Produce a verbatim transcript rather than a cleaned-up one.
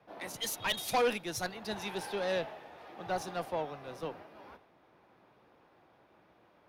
Es ist ein feuriges, ein intensives Duell. Und das in der Vorrunde. So.